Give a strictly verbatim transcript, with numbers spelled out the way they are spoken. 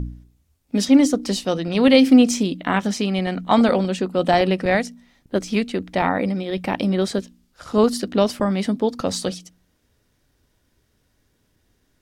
Misschien is dat dus wel de nieuwe definitie, aangezien in een ander onderzoek wel duidelijk werd dat YouTube daar in Amerika inmiddels het grootste platform is om podcasts tot je te